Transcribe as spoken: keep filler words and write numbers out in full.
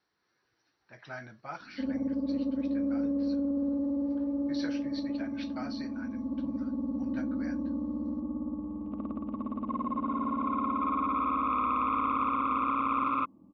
Der kleine Bach schlängelt sich durch den Wald, bis er schließlich eine Straße in einem Tunnel unterquert.